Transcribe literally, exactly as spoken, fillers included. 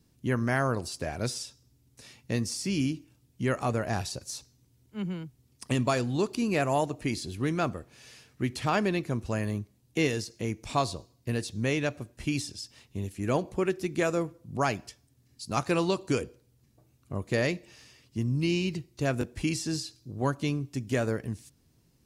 your marital status, and C, your other assets. Mm-hmm. And by looking at all the pieces, remember, retirement income planning is a puzzle, and it's made up of pieces. And if you don't put it together right, it's not going to look good, okay? You need to have the pieces working together and